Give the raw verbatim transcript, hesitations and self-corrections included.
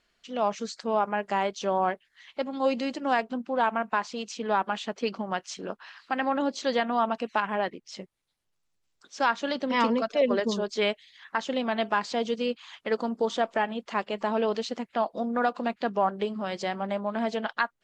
আসলে অসুস্থ, আমার গায়ে জ্বর, এবং ওই দুই দিন ও একদম পুরো আমার পাশেই ছিল, আমার সাথেই ঘুমাচ্ছিল। মানে মনে হচ্ছিল যেন ও আমাকে পাহারা দিচ্ছে। তো আসলে তুমি হ্যাঁ, ঠিক অনেকটা কথা এরকম। বলেছো যে আসলে মানে বাসায় যদি এরকম পোষা প্রাণী থাকে তাহলে ওদের সাথে একটা অন্যরকম একটা বন্ডিং হয়ে যায়, মানে মনে হয় যেন